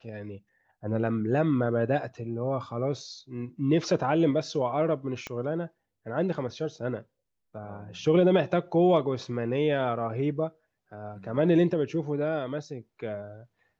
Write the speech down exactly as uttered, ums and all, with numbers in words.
يعني انا لم لما بدات اللي هو خلاص نفسي اتعلم بس واقرب من الشغلانه، كان عندي خمستاشر سنه. فالشغل ده محتاج قوه جسمانيه رهيبه. آه كمان اللي انت بتشوفه ده ماسك آه